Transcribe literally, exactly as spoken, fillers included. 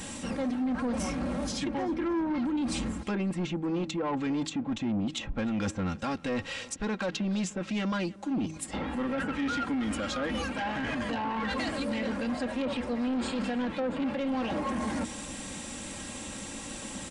Pentru nepoți și pentru bunici. Părinții și bunicii au venit și cu cei mici, pe lângă sănătate. Speră ca cei mici să fie mai cuminți. Vă rugați să fie și cuminți, așa-i? Da, ne rugăm să fie și cuminți și sănătoși în primul rând.